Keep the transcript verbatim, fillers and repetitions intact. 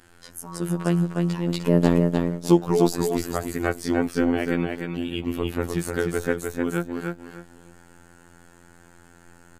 zu verbringen, Time together. So groß ist die Faszination für Megan, die eben von Franziska übersetzt wurde.